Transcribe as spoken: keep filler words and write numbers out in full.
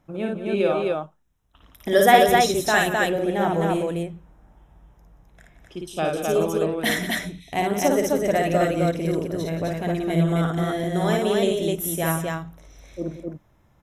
Mio Dio. Lo sai, lo sai chi sta in quello di Napoli? Chi c'è per Sì, favore? eh, non so se tu te la ricordi anche tu, c'è qualche anno in meno, ma eh, Noemi Letizia.